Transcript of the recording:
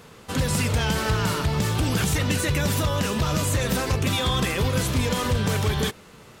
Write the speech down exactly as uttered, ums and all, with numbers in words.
Una semplice canzone, un ballo senza un'opinione, un respiro lungo e poi